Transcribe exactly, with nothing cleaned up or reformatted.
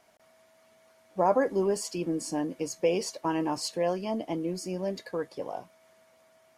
Robert Louis Stevenson is based on an Australian and New Zealand curricula.